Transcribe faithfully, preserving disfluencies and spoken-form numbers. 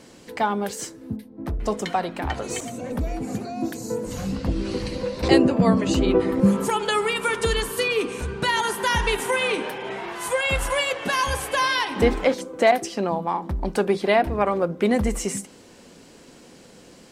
Kamers tot de barricades. En de war machine. From the river to the sea, Palestine be free! Free, free Palestine! Het heeft echt tijd genomen om te begrijpen waarom we binnen dit systeem